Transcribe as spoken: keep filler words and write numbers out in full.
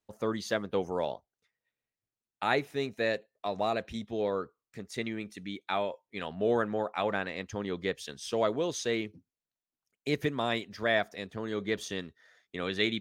thirty-seventh overall. I think that a lot of people are continuing to be out, you know, more and more out on Antonio Gibson. So I will say, if in my draft, Antonio Gibson, you know, is A D